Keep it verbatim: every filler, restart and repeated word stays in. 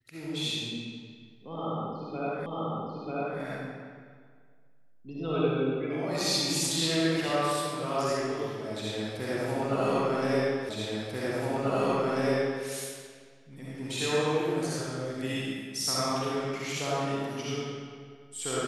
Neymiş? Aa süper. Aa süper. Biz ne oynadık bugün? Ama şimdi İskişehir'deki kabusun daha zevkli olur bence. Telefonda böyle telefonda böyle ne bileyim şey olabilir mesela böyle bir sana atıyorum iki üç tane ipucu söyle